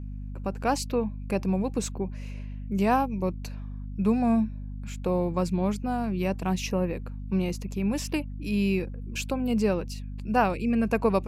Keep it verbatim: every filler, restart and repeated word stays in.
к подкасту, к этому выпуску, я вот думаю, что, возможно, я транс-человек. У меня есть такие мысли. И что мне делать? Да, именно такой вопрос